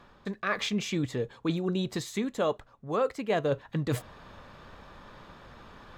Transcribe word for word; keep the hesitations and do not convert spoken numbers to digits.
an action shooter where you will need to suit up, work together, and defend